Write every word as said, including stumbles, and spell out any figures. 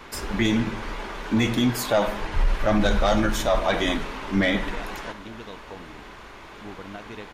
been nicking stuff from the corner shop again, mate.